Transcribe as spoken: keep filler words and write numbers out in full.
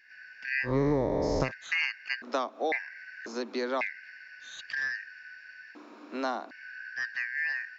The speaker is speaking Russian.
Когда он забирал на